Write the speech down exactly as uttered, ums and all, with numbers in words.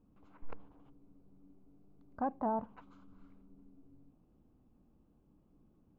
катар